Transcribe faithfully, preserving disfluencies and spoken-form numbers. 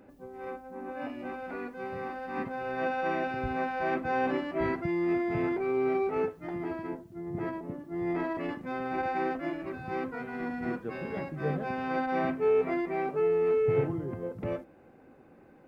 Jump